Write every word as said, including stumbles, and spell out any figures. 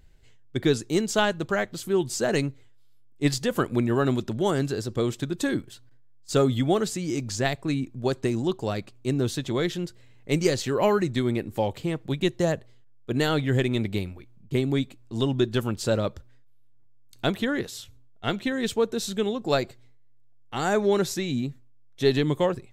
Because inside the practice field setting, it's different when you're running with the ones as opposed to the twos. So you want to see exactly what they look like in those situations. And yes, you're already doing it in fall camp. We get that. But now you're heading into game week. Game week, a little bit different setup. I'm curious. I'm curious what this is going to look like. I want to see J J McCarthy.